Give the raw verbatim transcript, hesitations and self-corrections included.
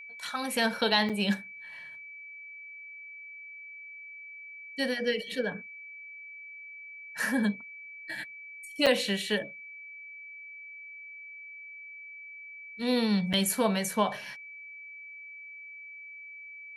汤先喝干净。对对对，是的，确实是。嗯，没错没错。